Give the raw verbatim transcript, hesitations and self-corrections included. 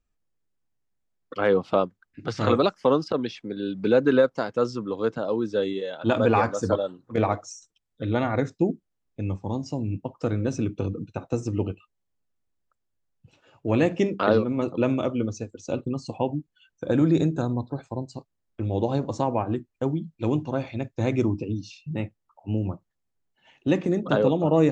ايوه فاهم. بس خلي بالك فرنسا مش من البلاد اللي هي بتعتز بلغتها قوي زي لا المانيا بالعكس بقى، مثلا. بالعكس. اللي انا عرفته ان فرنسا من اكتر الناس اللي بتغ- بتعتز بلغتها. ولكن ايوه لما لما قبل ما اسافر سالت ناس صحابي، فقالوا لي انت لما تروح فرنسا الموضوع هيبقى صعب عليك قوي لو انت رايح هناك تهاجر وتعيش هناك عموما. لكن انت ايوه طالما فاهم. رايح